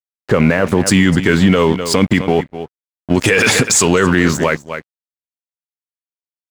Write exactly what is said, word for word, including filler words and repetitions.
come natural to you? Because, you know, some people look at celebrities like,